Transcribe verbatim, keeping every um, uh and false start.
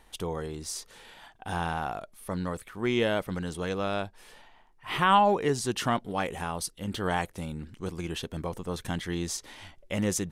stories uh, from North Korea, from Venezuela. How is the Trump White House interacting with leadership in both of those countries? And is it